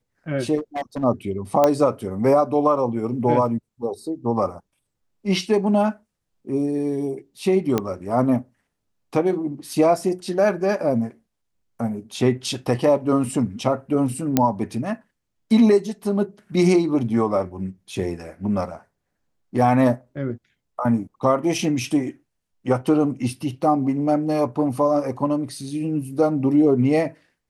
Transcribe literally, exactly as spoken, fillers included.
Evet. Şey altına atıyorum, faiz atıyorum veya dolar alıyorum, Evet. dolar yükselirse dolara. İşte buna e, şey diyorlar yani, tabii bu siyasetçiler de hani hani şey ç- teker dönsün, çark dönsün muhabbetine illegitimate behavior diyorlar bunun şeyde bunlara. Yani Evet. hani kardeşim işte yatırım, istihdam bilmem ne yapın falan, ekonomik sizin yüzünden duruyor. Niye